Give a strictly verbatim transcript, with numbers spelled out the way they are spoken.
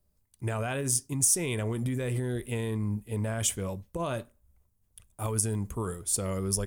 Now that is insane. I wouldn't do that here in, in Nashville, but I was in Peru. So it was like